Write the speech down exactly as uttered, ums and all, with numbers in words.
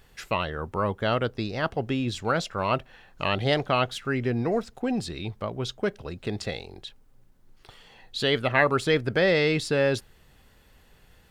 Fire broke out at the Applebee's restaurant on Hancock Street in North Quincy, but was quickly contained. Save the Harbor, Save the Bay says